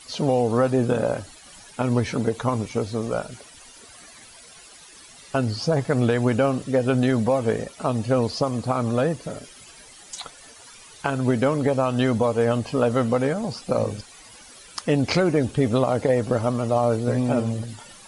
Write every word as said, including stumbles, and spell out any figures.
It's already there, and we should be conscious of that. And secondly, we don't get a new body until sometime later. And we don't get our new body until everybody else does, including people like Abraham and Isaac mm. and